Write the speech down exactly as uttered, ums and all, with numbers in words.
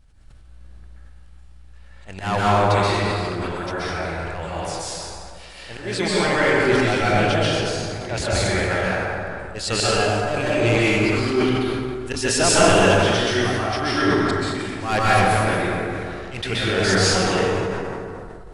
And now we'll take you through traffic elements. And the reason we're going to do these dimensions, custom right now, is so that when we include this assembly true, true, live into a assembly,